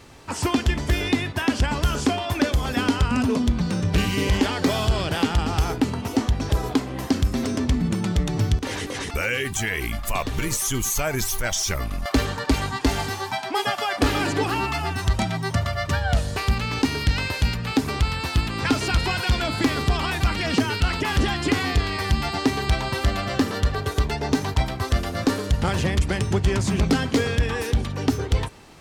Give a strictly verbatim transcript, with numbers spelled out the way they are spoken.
Passo de fita, já lançou meu olhado. E agora? D J Fabrício Sares Fashion. Manda boi pra nós, curral! É o safadão, meu filho, forró e vaquejado, daquele jeitinho. A gente bem podia se juntar de vez.